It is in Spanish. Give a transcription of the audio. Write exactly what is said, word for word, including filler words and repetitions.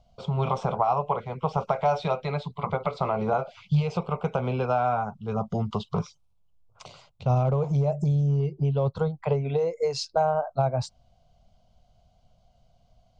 es muy reservado, por ejemplo, o sea, hasta cada ciudad tiene su propia personalidad y eso creo que también le da, le da puntos, pues. Claro, y, y, y lo otro increíble es la, la gastronomía